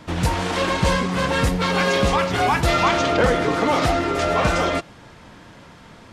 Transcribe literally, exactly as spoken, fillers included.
Watch it, watch it, watch it, watch it. There we go, come on.